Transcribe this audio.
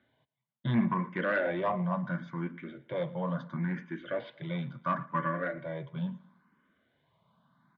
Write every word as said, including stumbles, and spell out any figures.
Inbanki rajaja Jan Andersoo ütles, et tõepoolest on Eestis raske leida tarkvaraarendajaid või